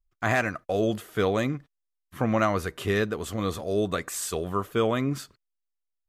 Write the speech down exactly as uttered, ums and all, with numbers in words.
I had an old filling from when I was a kid that was one of those old, like, silver fillings.